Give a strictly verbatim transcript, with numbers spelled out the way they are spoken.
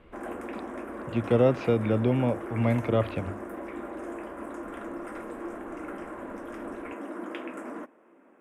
Декорация для дома в Майнкрафте.